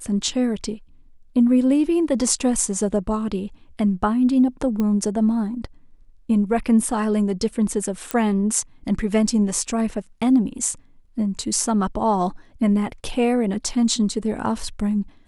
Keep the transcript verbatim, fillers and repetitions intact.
acts and charity in relieving the distresses of the body and binding up the wounds of the mind, in reconciling the differences of friends and preventing the strife of enemies, and to sum up all, in that care and attention to their offspring